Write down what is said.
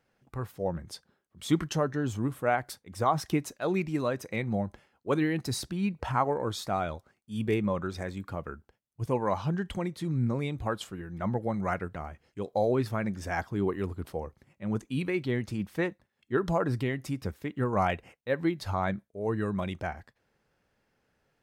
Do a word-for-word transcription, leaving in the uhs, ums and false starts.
performance. From superchargers, roof racks, exhaust kits, L E D lights, and more, whether you're into speed, power, or style, eBay Motors has you covered. With over one hundred twenty-two million parts for your number one ride or die, you'll always find exactly what you're looking for. And with eBay Guaranteed Fit, your part is guaranteed to fit your ride every time or your money back.